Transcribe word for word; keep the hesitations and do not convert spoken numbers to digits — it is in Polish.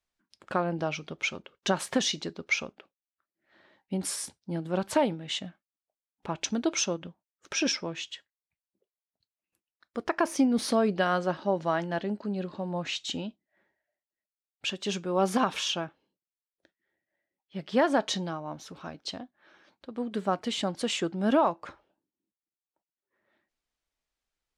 w kalendarzu do przodu. Czas też idzie do przodu. Więc nie odwracajmy się. Patrzmy do przodu, w przyszłość. Bo taka sinusoida zachowań na rynku nieruchomości przecież była zawsze. Jak ja zaczynałam, słuchajcie, to był dwa tysiące siódmy rok.